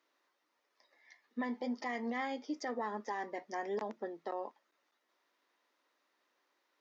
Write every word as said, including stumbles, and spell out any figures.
มันเป็นการง่ายที่จะวางจานแบบนั้นลงบนโต๊ะ